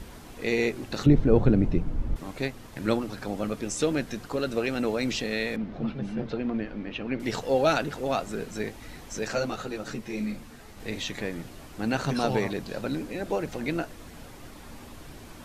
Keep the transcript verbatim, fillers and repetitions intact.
הוא תחליף לאוכל אמיתי. אוקיי? הם לא אומרים לך כמובן בפרסומת את כל הדברים הנוראים שמוצרים שאומרים לכאורה, לכאורה, זה אחד המאכלים הכי טעימים שקיימים. מנה חמה בילד, אבל בואו נפרגן לה.